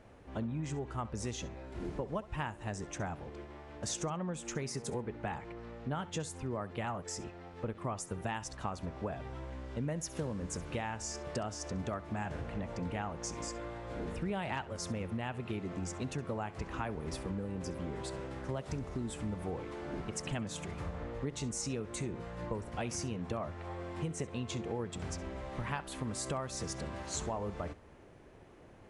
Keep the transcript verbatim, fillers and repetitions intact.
unusual composition. But what path has it traveled? Astronomers trace its orbit back, not just through our galaxy, but across the vast cosmic web. Immense filaments of gas, dust, and dark matter connecting galaxies. three I Atlas may have navigated these intergalactic highways for millions of years, collecting clues from the void. Its chemistry, rich in C O two, both icy and dark, hints at ancient origins, perhaps from a star system swallowed by